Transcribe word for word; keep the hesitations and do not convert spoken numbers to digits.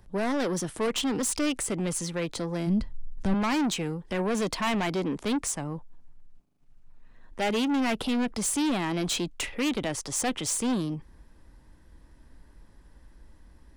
"Well, it was a fortunate mistake," said Missus Rachel Lynde. "Though, mind you, there was a time I didn't think so. That evening I came up to see Ann, and she treated us to such a scene."